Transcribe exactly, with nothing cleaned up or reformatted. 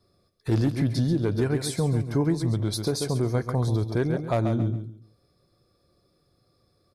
Elle étudie la direction du tourisme de station de vacances d'hôtel à l'.